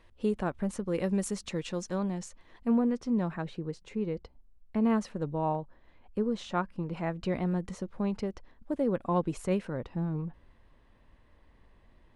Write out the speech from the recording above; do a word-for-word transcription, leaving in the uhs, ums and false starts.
He thought principally of Missus Churchill's illness, and wanted to know how she was treated. And as for the ball, it was shocking to have dear Emma disappointed, for they would all be safer at home.